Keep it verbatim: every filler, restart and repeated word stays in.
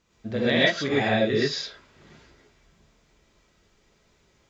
The next we have is